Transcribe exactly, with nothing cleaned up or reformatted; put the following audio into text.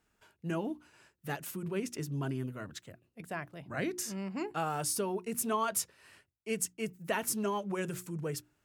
No, that food waste is money in the garbage can. Exactly. Right? Mm-hmm. Uh, so it's not, it's it. That's not where the food waste